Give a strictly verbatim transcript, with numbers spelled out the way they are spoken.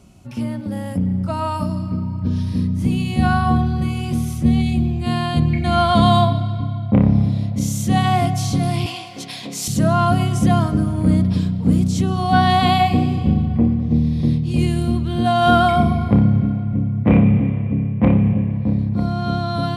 Can't let go. The only thing I know is that change. Stories on the wind, which way you blow.